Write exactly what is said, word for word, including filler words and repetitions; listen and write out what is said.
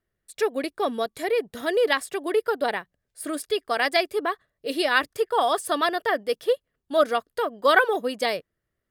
ରାଷ୍ଟ୍ରଗୁଡ଼ିକ ମଧ୍ୟରେ ଧନୀ ରାଷ୍ଟ୍ରଗୁଡ଼ିକ ଦ୍ୱାରା ସୃଷ୍ଟି କରାଯାଇଥିବା ଏହି ଆର୍ଥିକ ଅସମାନତା ଦେଖି ମୋ ରକ୍ତ ଗରମ ହୋଇଯାଏ।